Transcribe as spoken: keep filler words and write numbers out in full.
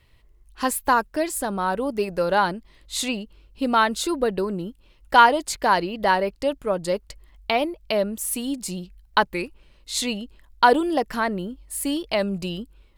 ਹਸਤਾਖਰ ਸਮਾਰੋਹ ਦੇ ਦੌਰਾਨ ਸ਼੍ਰੀ ਹਿਮਾਂਸ਼ੂ ਬਡੋਨੀ, ਕਾਰਜਕਾਰੀ director project N M C ਜੀ ਅਤੇ ਸ਼੍ਰੀ Arun Lakhani, C M D